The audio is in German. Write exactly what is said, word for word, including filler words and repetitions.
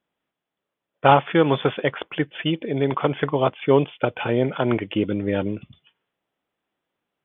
Dafür muss es explizit in den Konfigurationsdateien angegeben werden.